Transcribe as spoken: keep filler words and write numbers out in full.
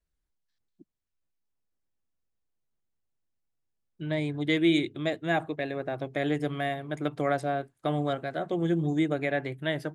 नहीं, मुझे भी, मैं मैं आपको पहले बताता हूँ। पहले जब मैं मतलब थोड़ा सा कम उम्र का था तो मुझे मूवी वगैरह देखना ये सब